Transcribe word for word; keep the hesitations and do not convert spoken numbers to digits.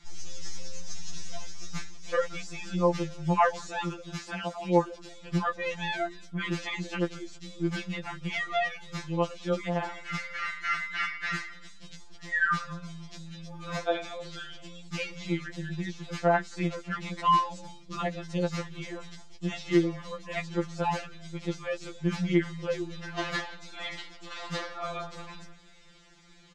Turkey season opens March seventh in South Florida. In our Bay Area, raised case turkeys. We've been getting our gear ready. We want to show you how. Each year, in addition to practicing our turkey calls, we like to test our gear. This year, we're extra excited because we have some new gear to play with.